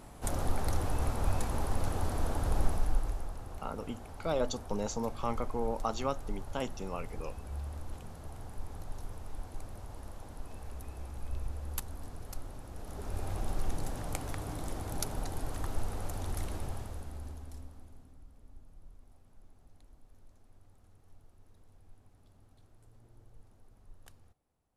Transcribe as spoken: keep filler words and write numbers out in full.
あの、一回はちょっとね、その感覚を味わってみたいっていうのはあるけど。